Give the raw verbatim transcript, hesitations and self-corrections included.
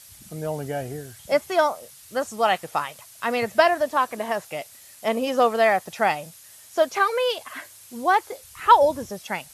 I'm the only guy here. So. It's the only, this is what I could find. I mean, it's better than talking to Heskett, and he's over there at the train. So tell me, what, how old is this train?